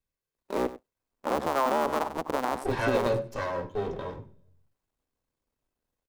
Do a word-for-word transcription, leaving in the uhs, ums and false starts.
يا باشا انا ورايا فرح بكره، انا عايز في حاجة سلسله بقى. جت على طول اه.